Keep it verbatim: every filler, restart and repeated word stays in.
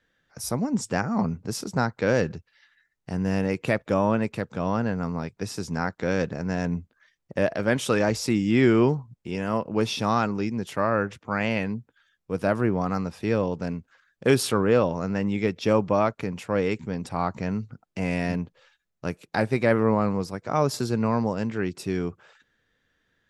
someone's down. This is not good. And then it kept going, it kept going. And I'm like, this is not good. And then eventually I see you, you know, with Sean leading the charge, praying with everyone on the field. And it was surreal. And then you get Joe Buck and Troy Aikman talking. And like, I think everyone was like, oh, this is a normal injury to